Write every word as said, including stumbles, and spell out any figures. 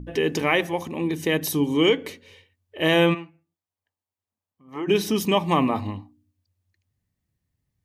drei Wochen ungefähr zurück. Ähm, würdest du es nochmal machen?